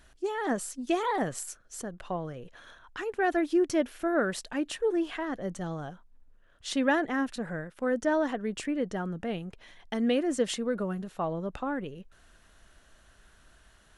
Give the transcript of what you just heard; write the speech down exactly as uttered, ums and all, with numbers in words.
Yes, yes, said Polly. I'd rather you did first. I truly had, Adela. She ran after her, for Adela had retreated down the bank and made as if she were going to follow the party.